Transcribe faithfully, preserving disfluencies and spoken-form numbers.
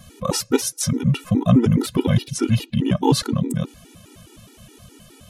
Asbestzement vom Anwendungsbereich dieser Richtlinie ausgenommen werden.